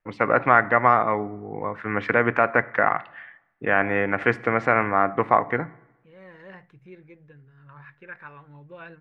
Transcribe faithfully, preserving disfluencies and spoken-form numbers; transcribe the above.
مسابقات مع الجامعة أو في المشاريع بتاعتك، يعني نافست مثلا مع الدفعة وكده؟ ياه كتير جدا، انا لو هحكي لك على موضوع